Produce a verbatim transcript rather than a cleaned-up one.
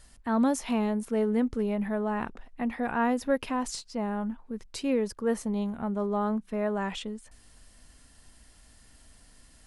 Alma's hands lay limply in her lap, and her eyes were cast down, with tears glistening on the long fair lashes.